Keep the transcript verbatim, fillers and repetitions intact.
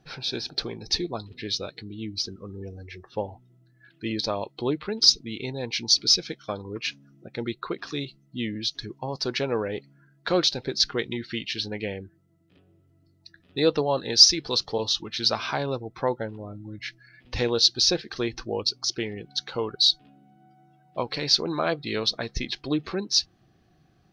Differences between the two languages that can be used in Unreal Engine four. These are Blueprints, the in-engine specific language that can be quickly used to auto-generate code snippets to create new features in a game. The other one is C plus plus, which is a high-level programming language tailored specifically towards experienced coders. Okay, so in my videos I teach Blueprints,